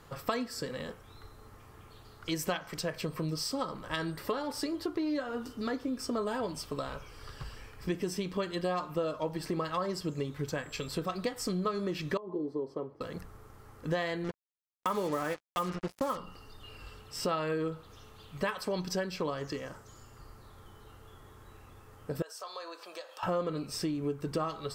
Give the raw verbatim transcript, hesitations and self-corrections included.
a face in it, is that protection from the sun. And Flau seemed to be uh, making some allowance for that, because he pointed out that obviously my eyes would need protection, so if I can get some gnomish goggles or something, then I'm alright under the sun. So that's one potential idea. If there's some way we can get permanency with the darkness